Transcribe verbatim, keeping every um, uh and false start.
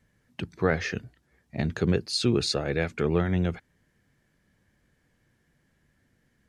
depression, and commit suicide after learning of